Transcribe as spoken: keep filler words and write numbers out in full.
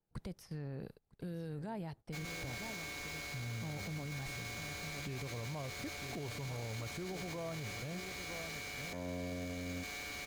国鉄がやってると思います。でだからまあ結構その、まあ、中国側にもね